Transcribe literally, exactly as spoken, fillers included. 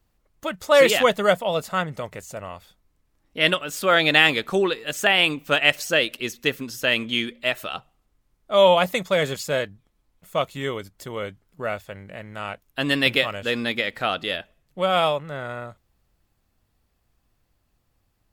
But players so, yeah. swear at the ref all the time and don't get sent off. Yeah, not swearing in anger. Call it a saying for F's sake is different to saying you effer. Oh, I think players have said "fuck you" to a ref and, and not and then they get punished. Then they get a card. Yeah. Well, nah.